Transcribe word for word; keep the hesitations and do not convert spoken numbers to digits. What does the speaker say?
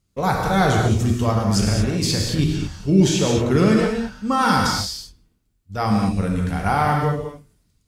lá atrás, o conflito árabe-israelense, aqui, Rússia, Ucrânia, mas dá a mão para Nicarágua,